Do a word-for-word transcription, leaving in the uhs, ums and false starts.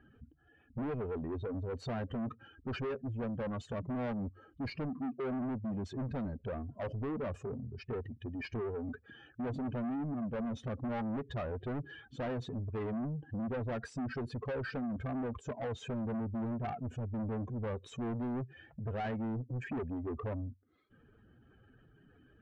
Mehrere Leser unserer Zeitung beschwerten sich am Donnerstagmorgen, sie stünden ohne mobiles Internet da. Auch Vodafone bestätigte die Störung. Wie das Unternehmen am Donnerstagmorgen mitteilte, sei es in Bremen, Niedersachsen, Schleswig-Holstein und Hamburg zur Ausführung der mobilen Datenverbindung über zwei G, drei G und vier G gekommen.